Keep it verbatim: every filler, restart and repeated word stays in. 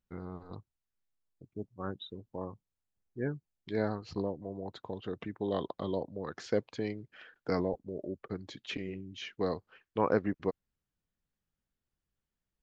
uh, a good vibe so far. Yeah, yeah, it's a lot more multicultural. People are a lot more accepting. They're a lot more open to change. Well, not everybody.